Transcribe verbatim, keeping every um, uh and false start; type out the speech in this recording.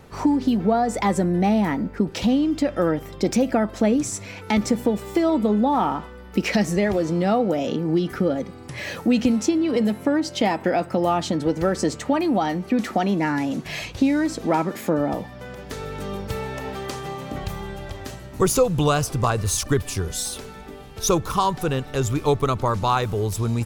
who he was as a man who came to earth to take our place and to fulfill the law, because there was no way we could. We continue in the first chapter of Colossians with verses twenty-one through twenty-nine. Here's Robert Furrow. We're so blessed by the Scriptures, so confident as we open up our Bibles when we